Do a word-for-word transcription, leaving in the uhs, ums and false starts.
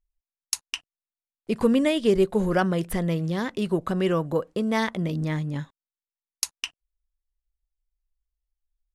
ikumi na igĩrĩ kũhũra maita na inya igũka mĩrongo ĩna na inyanya.